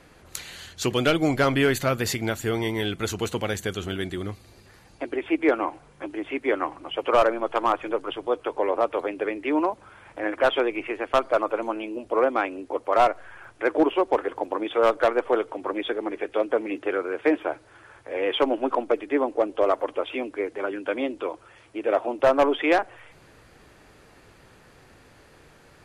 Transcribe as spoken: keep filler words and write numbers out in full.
¿Supondrá algún cambio esta designación en el presupuesto para este dos mil veintiuno? En principio no, en principio no. Nosotros ahora mismo estamos haciendo el presupuesto con los datos veinte veintiuno. En el caso de que hiciese falta no tenemos ningún problema en incorporar recursos, porque el compromiso del alcalde fue el compromiso que manifestó ante el Ministerio de Defensa. Eh, somos muy competitivos en cuanto a la aportación que del Ayuntamiento y de la Junta de Andalucía.